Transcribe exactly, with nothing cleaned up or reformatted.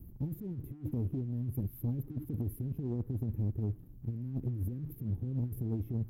Also on Tuesday, he announced that five groups of essential workers in Taipei are now exempt from home isolation